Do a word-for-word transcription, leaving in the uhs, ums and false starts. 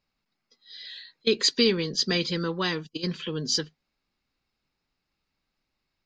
The experience made him aware of the influence of